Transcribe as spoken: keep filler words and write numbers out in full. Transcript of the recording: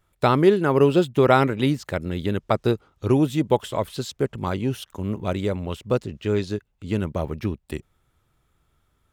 تامل نوروزَس دوران ریلیز کرنہٕ یِنہٕ پتہٕ روٗز یہِ باکس آفسَس پٮ۪ٹھ مایوس کُن واریٛاہ مثبت جایزٕ یِنہٕ باووٚجوٗد تہِ۔